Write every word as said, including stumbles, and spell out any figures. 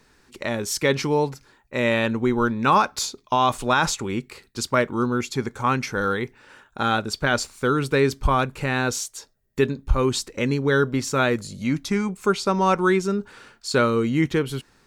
as scheduled, and we were not off last week, despite rumors to the contrary. Uh, this past Thursday's podcast didn't post anywhere besides YouTube for some odd reason, so YouTube's